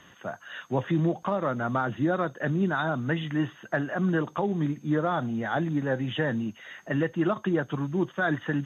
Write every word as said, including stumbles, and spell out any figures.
وفي مقارنة مع زيارة أمين عام مجلس الأمن القومي الإيراني علي لاريجاني التي لقيت ردود فعل سلبية